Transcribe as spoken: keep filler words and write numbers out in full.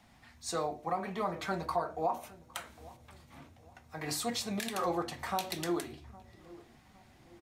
So what I'm going to do, I'm going to turn the cart off. I'm going to switch the meter over to continuity.